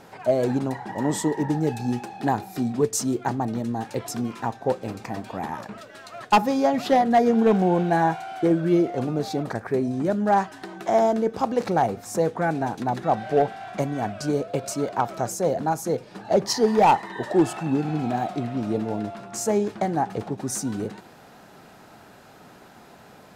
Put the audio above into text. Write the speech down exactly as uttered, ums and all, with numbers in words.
eh you know ono so ebenya bie na afi watie amanema etimi akọ enkan kra ave yenhwe na yemramu na yewie enwomahyiam kakra yi yemra eh ne public life say kra na na brabo eni ade etie after say na say ekire ya okọ school we nyina ewie ye no say ena ekokosi ye